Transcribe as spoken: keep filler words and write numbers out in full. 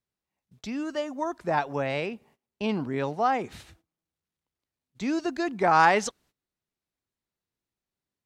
Do they work that way in real life? Do the good guys